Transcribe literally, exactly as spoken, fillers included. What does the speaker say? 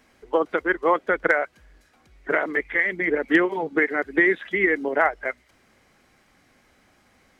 volta per volta tra, tra McKennie, Rabiot, Bernardeschi e Morata.